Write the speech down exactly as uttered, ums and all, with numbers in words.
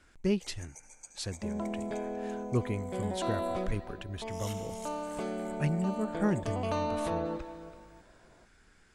"Bayton," said the undertaker, looking from the scrap of paper to Mister Bumble. "I never heard the name before."